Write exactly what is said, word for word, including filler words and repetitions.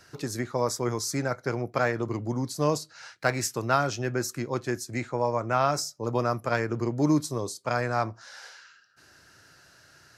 Otec vychováva svojho syna, ktorému praje dobrú budúcnosť. Takisto náš nebeský Otec vychováva nás, lebo nám praje dobrú budúcnosť. Praje nám